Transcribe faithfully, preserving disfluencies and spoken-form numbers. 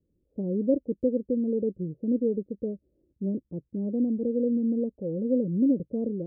Cyber കുറ്റകൃത്യങ്ങളുടെ ഭീഷണി പേടിച്ചിട്ട് ഞാൻ അജ്ഞാത നമ്പറുകളിൽ നിന്നുള്ള കോളുകളൊന്നും എടുക്കാറില്ല.